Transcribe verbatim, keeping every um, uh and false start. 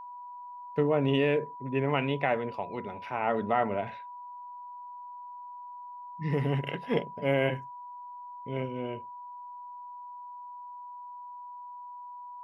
ทุกวันนี้ดินน้ำมันนี่กลายเป็นของอุดหลังคาอุดบ้านหมดแล้วเออเออ